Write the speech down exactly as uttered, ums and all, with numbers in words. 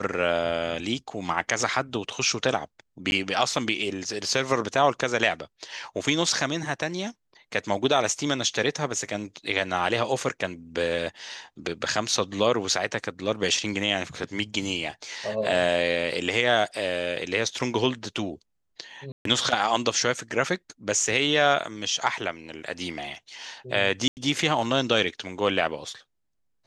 آه، ليك ومع كذا حد وتخش وتلعب. بي بي اصلا بي ال- السيرفر بتاعه لكذا لعبه. وفي نسخه منها تانية كانت موجوده على ستيم، انا اشتريتها بس كان كان عليها اوفر، كان ب ب خمسة دولار، وساعتها كانت دولار ب عشرين جنيه، يعني كانت مية جنيه يعني. اه. آه اللي هي آه اللي هي سترونج هولد اتنين. م- نسخة أنضف شوية في الجرافيك، بس هي مش أحلى من القديمة يعني. م. آه، دي دي فيها أونلاين دايركت من جوه اللعبة أصلا.